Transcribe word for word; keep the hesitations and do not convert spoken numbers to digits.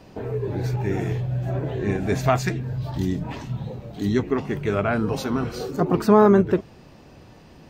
este, eh, desfase y, y yo creo que quedará en dos semanas. Aproximadamente.